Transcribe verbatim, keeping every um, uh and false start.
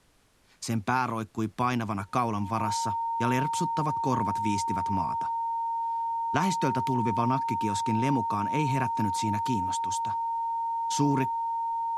Sen pää roikkui painavana kaulan varassa ja lerpsuttavat korvat viistivät maata. Lähistöltä tulviva nakkikioskin lemukaan ei herättänyt siinä kiinnostusta. Suuri